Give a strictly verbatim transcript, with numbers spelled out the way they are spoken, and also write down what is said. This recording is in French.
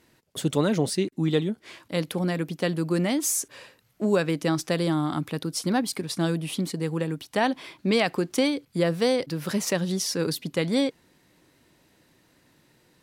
Ce tournage, on sait où il a lieu ? Elle tournait à l'hôpital de Gonesse, où avait été installé un, un plateau de cinéma, puisque le scénario du film se déroule à l'hôpital. Mais à côté, il y avait de vrais services hospitaliers.